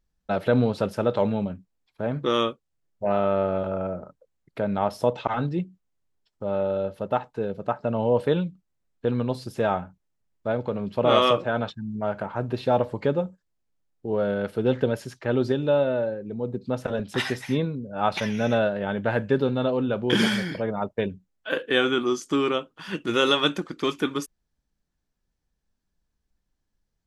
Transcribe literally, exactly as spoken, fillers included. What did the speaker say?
افلام ومسلسلات عموما، فاهم؟ اه. ف كان على السطح عندي، ففتحت فتحت انا وهو فيلم فيلم نص ساعة، فاهم؟ كنا بنتفرج على السطح اه. يعني عشان ما كان حدش يعرف وكده. وفضلت ماسك هالو زيلا لمدة مثلا ست سنين عشان انا يعني بهدده ان انا اقول لابوه ان احنا اتفرجنا على الفيلم. يا ابن الاسطوره، ده, ده لما انت كنت قلت